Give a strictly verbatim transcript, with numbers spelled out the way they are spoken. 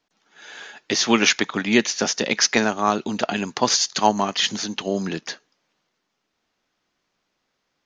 Es wurde spekuliert, dass der Ex-General unter einem posttraumatischen Syndrom litt.